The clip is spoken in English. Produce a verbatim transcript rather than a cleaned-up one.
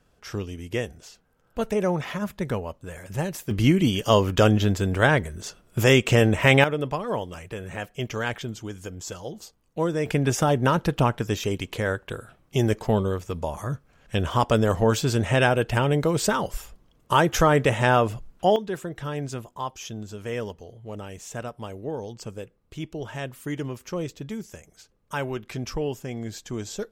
truly begins. But they don't have to go up there. That's the beauty of Dungeons and Dragons. They can hang out in the bar all night and have interactions with themselves, or they can decide not to talk to the shady character in the corner of the bar and hop on their horses and head out of town and go south. I tried to have all different kinds of options available when I set up my world so that people had freedom of choice to do things. I would control things to a certain